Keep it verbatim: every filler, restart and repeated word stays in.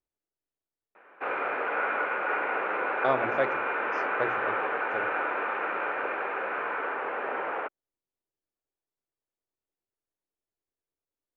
آه، ما أنا فاكر، فاكر آه، كده.